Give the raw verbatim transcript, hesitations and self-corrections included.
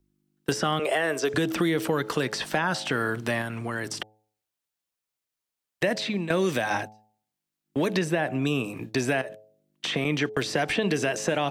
The song ends a good three or four clicks faster than where it started. That you know that, what does that mean? Does that change your perception? Does that set off